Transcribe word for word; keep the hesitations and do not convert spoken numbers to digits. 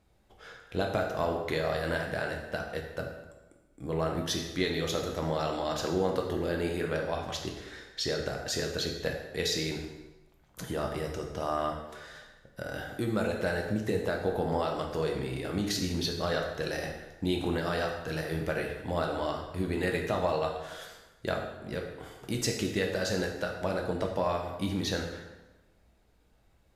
Läpät aukeaa ja nähdään, että, että me ollaan yksi pieni osa tätä maailmaa. Se luonto tulee niin hirveän vahvasti sieltä, sieltä sitten esiin. Ja, ja tota, ymmärretään, että miten tämä koko maailma toimii ja miksi ihmiset ajattelee niin kuin ne ajattelee ympäri maailmaa hyvin eri tavalla. Ja, ja itsekin tietää sen, että aina kun tapaa ihmisen